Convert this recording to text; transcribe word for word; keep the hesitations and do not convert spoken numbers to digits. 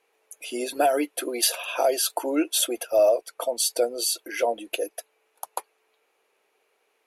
He is married to his high school sweetheart, Constance Jean Duquette.